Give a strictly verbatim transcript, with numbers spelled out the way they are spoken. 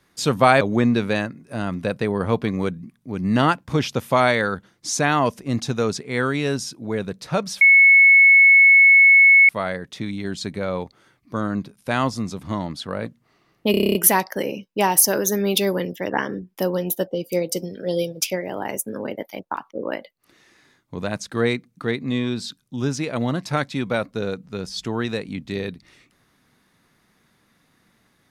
survive a wind event um, that they were hoping would, would not push the fire south into those areas where the Tubbs fire two years ago burned thousands of homes, right? Exactly. Yeah. So it was a major win for them. The winds that they feared didn't really materialize in the way that they thought they would. Well, that's great. Great news. Lizzie, I want to talk to you about the, the story that you did.